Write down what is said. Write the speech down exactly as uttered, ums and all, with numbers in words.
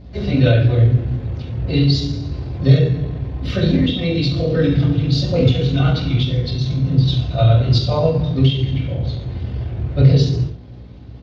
The thing that I've learned is that for years, many of these coal-burning companies simply chose not to use their existing ins uh, installed pollution controls because